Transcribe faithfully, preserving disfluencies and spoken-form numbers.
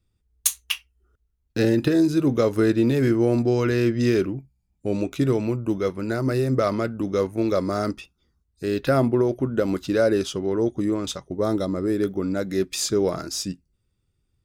Ente enzirugavu erina ebibomboola ebyeru, omukira omuddugavu n'amayembe amaddugavu nga mampi. Etambula okudda mu kiraalo esobole okuyonsa kubanga amabeere gonna geepise wansi.